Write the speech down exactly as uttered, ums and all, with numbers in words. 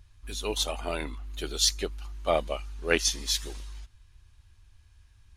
is also home to the Skip Barber Racing School.